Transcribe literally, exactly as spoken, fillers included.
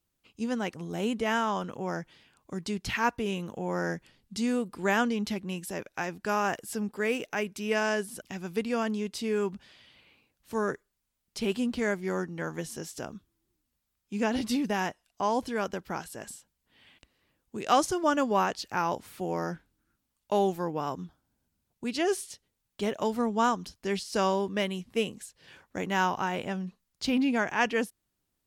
even like lay down or or do tapping or do grounding techniques. I've, I've got some great ideas. I have a video on YouTube for taking care of your nervous system. You got to do that all throughout the process. We also want to watch out for overwhelm. We just get overwhelmed. There's so many things. Right now, I am changing our address.